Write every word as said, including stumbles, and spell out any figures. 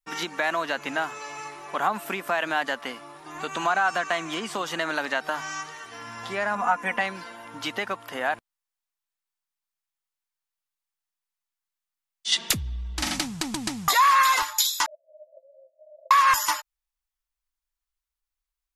PUBG ban हो जाती ना और हम फ्री फायर में आ जाते तो तुम्हारा आधा टाइम यही सोचने में लग जाता कि यार हम आखिरी टाइम जीते कब थे यार।